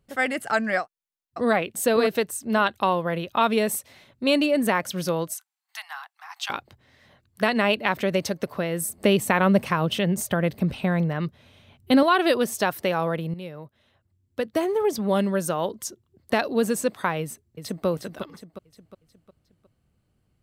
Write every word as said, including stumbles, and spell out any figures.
Right, it's unreal. Right. So if it's not already obvious, Mandy and Zach's results did not match up. That night after they took the quiz, they sat on the couch and started comparing them. And a lot of it was stuff they already knew. But then there was one result that was a surprise to both of them.